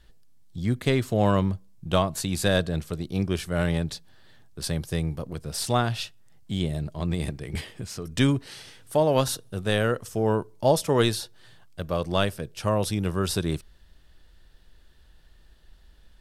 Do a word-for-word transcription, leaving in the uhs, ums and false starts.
U K forum dot C Z, and for the English variant, the same thing, but with a slash E N on the ending. So do follow us there for all stories about life at Charles University.